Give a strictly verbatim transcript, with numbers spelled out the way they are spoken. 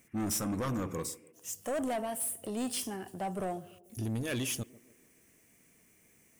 Ну, самый главный вопрос. Что для вас лично добро? Для меня лично